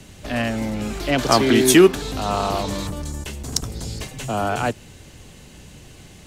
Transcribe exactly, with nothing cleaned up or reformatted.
and amplitude. amplitude. Um, uh, I